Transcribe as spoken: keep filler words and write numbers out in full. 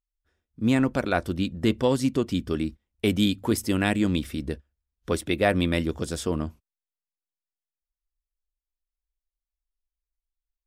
Mi hanno parlato di deposito titoli e di questionario MiFID. Puoi spiegarmi meglio cosa sono?